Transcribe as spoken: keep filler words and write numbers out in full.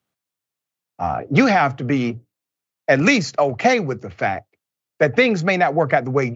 Uh, you have to be at least okay with the fact that things may not work out the way